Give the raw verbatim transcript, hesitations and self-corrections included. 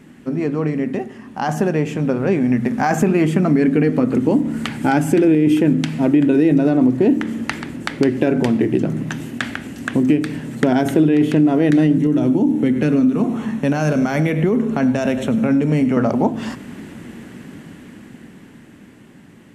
வந்து எதோட unit ஆக்சலரேஷன்றதோட unit. Acceleration நம்ம ஏற்கனவே பார்த்துருக்கோம். ஆக்சலரேஷன் அப்படின்றது என்னதான் நமக்கு வெக்டர் குவான்டிட்டி தான். ஓகே, ஸோ ஆக்சலரேஷன்னாவே என்ன இன்க்ளூட் ஆகும், வெக்டர் வந்துடும். ஏன்னா அதில் மேக்னிடியூட் அண்ட் டைரக்ஷன் ரெண்டுமே இன்க்ளூட் ஆகும்.